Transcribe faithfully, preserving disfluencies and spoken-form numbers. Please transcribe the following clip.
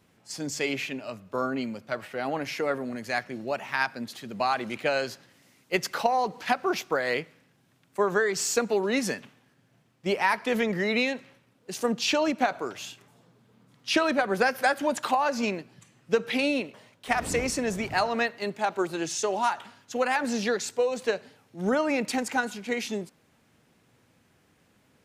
sensation of burning with pepper spray. I want to show everyone exactly what happens to the body, because it's called pepper spray for a very simple reason. The active ingredient is from chili peppers. Chili peppers, that's, that's what's causing the pain. Capsaicin is the element in peppers that is so hot. So what happens is you're exposed to really intense concentrations